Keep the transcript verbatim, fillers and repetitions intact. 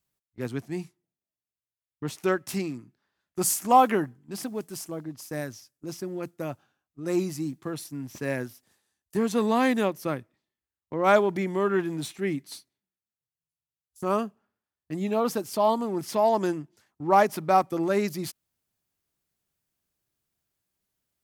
You guys with me? Verse thirteen. The sluggard. Listen what the sluggard says. Listen what the lazy person says. There's a lion outside, or I will be murdered in the streets. Huh? And you notice that Solomon, when Solomon writes about the lazy